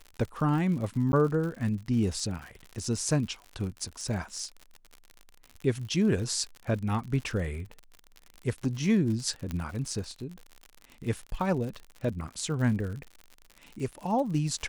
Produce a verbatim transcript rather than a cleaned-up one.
The crime of murder and deicide is essential to its success. If Judas had not betrayed, if the Jews had not insisted, if Pilate had not surrendered, if all these